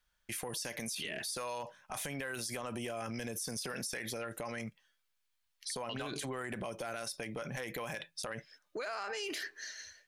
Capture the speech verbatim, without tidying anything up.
before second sphere. Yeah. So I think there's gonna be uh, minutes in certain stages that are coming. So I'm I'll not too worried about that aspect. But hey, go ahead. Sorry. Well, I mean,